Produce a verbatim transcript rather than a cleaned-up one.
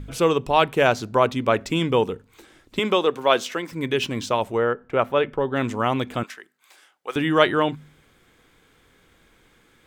episode of the podcast is brought to you by Team Builder. Team Builder provides strength and conditioning software to athletic programs around the country. Whether you write your own